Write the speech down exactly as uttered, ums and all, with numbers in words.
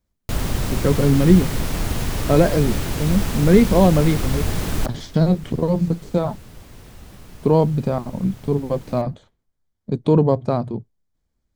الكوكب المريخ. اه لا ال- المريخ اه المريخ المريخ عشان التراب بتاعه التراب بتاعه التربة بتاعته التربة بتاعته